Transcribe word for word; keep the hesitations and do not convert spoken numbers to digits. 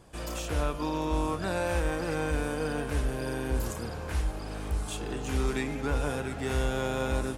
شبونه چجوری برگرد